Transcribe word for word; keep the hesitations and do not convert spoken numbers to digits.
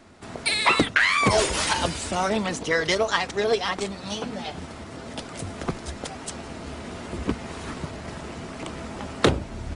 Oh, I'm sorry, Miss Taradiddle. I really, I didn't mean that.